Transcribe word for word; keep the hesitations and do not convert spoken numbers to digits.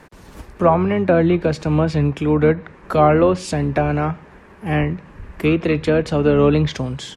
Prominent early customers included Carlos Santana and Keith Richards of the Rolling Stones.